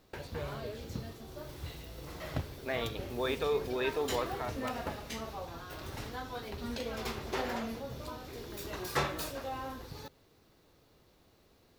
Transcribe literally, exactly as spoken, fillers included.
नहीं, वही तो वही तो बहुत खास बात है।